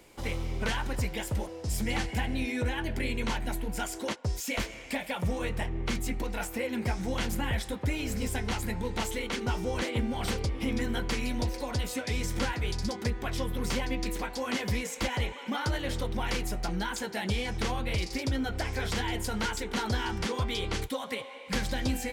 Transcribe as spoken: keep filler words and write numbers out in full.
Ты раб этих господ, смерть, они рады принимать нас тут за скот. Всех, каково это, идти под расстрельным конвоем, зная, что ты из несогласных был последним на воле. И может, именно ты мог в корне все исправить, но предпочел с друзьями пить спокойно вискарик. Мало ли что творится, там нас это не трогает. Именно так рождается насыпь на надгробии. Кто ты, гражданин?